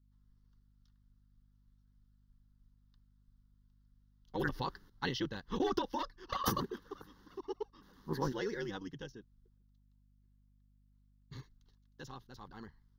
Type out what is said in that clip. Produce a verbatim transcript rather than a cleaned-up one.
Oh, what the fuck? I didn't shoot that. Oh, what the fuck? Slightly early, heavily contested. That's Hoff. That's Hoff Dimer.